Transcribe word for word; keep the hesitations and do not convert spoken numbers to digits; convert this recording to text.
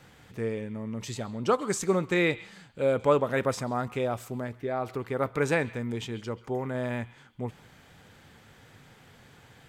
Non, non ci siamo. Un gioco che secondo te, eh, poi magari passiamo anche a fumetti e altro, che rappresenta invece il Giappone molto...